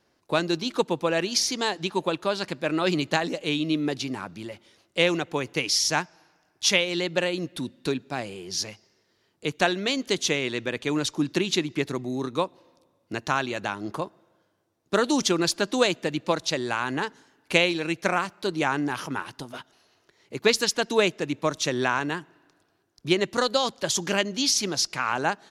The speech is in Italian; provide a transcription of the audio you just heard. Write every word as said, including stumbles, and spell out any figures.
Quando dico popolarissima, dico qualcosa che per noi in Italia è inimmaginabile. È una poetessa celebre in tutto il paese. È talmente celebre che una scrittrice di Pietroburgo, Natalia Danko, produce una statuetta di porcellana che è il ritratto di Anna Akhmatova. E questa statuetta di porcellana viene prodotta su grandissima scala